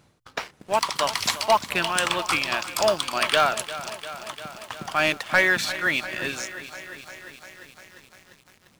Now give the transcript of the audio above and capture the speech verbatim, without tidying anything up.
What the fuck am I looking at? Oh my god. My entire screen is